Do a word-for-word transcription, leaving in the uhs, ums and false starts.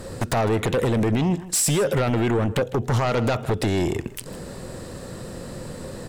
තාවයකට එළඹෙමින් සිය රණවිරුවන්ට උපහාර දක්වති.